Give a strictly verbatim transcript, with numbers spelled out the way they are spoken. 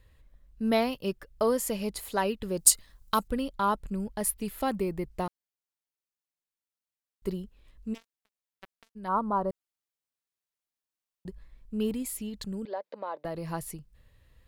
ਮੈਂ ਇੱਕ ਅਸਹਿਜ ਫ਼ਲਾਈਟ ਵਿੱਚ ਆਪਣੇ ਆਪ ਨੂੰ ਅਸਤੀਫਾ ਦੇ ਦਿੱਤਾ ਜਦੋਂ ਯਾਤਰੀ ਮੇਰੀ ਨਾ ਮਾਰਨ ਤੋਂ ਬਾਵਜੂਦ ਮੇਰੀ ਸੀਟ ਨੂੰ ਲੱਤ ਮਾਰਦਾ ਰਿਹਾ ਸੀ।